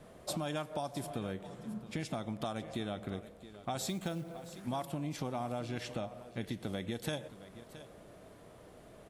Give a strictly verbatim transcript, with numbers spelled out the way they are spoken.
Ասում իրար պատիվ տվեք, չի նշանակում տարեք կերակրեք, այսինքն մարդուն ինչ որ անհրաժեշտ է, դա տվեք, եթե